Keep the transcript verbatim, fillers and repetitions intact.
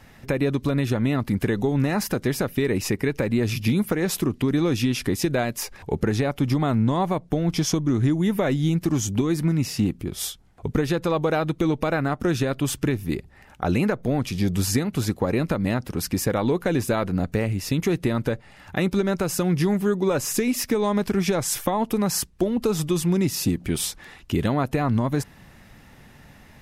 A Secretaria do Planejamento entregou nesta terça-feira às Secretarias de Infraestrutura e Logística e Cidades o projeto de uma nova ponte sobre o rio Ivaí entre os dois municípios. O projeto elaborado pelo Paraná Projetos prevê, além da ponte de duzentos e quarenta metros que será localizada na P R cento e oitenta, a implementação de um vírgula seis quilômetros de asfalto nas pontas dos municípios, que irão até a nova